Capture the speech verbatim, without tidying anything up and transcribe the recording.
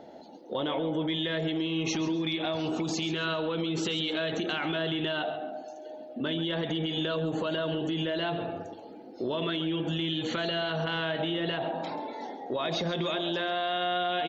ونعوذ بالله من شرور أنفسنا ومن سيئات أعمالنا من يهده الله فلا مضل له ومن يضلل فلا هادي له وأشهد أن لا